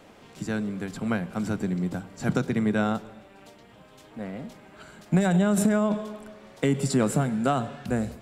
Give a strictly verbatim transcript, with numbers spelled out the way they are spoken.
기자님들 정말 감사드립니다. 잘 부탁드립니다. 네, 네 안녕하세요. 에이티즈 여상입니다. 네,